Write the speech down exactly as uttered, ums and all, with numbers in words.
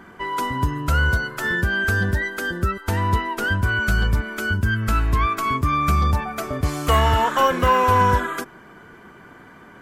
Go on, no.